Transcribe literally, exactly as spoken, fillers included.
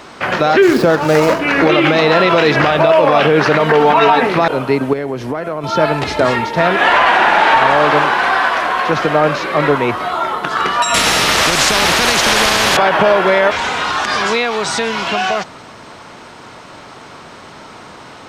That certainly will have made anybody's mind up about who's the number one light flight. Indeed, Weir was right on seven stones ten. And Oldham just an ounce underneath. Good solid finish to the round by Paul Weir. Weir will soon come back.